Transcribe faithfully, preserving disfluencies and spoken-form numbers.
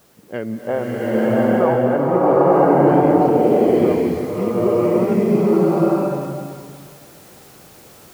And, and, and, no, and he was